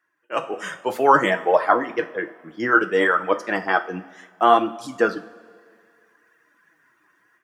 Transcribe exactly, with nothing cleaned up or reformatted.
know, beforehand. Well, how are you getting from here to there, and what's going to happen? Um, he does it